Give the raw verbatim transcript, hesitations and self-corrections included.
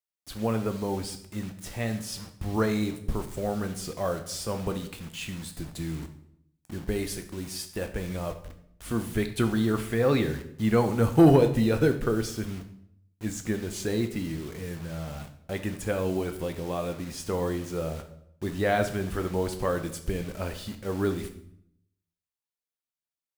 it's one of the most intense, brave performance arts somebody can choose to do. You're basically stepping up for victory or failure. You don't know what the other person is going to say to you. And uh, I can tell with like a lot of these stories, uh, with Yasmin, for the most part, it's been a, a really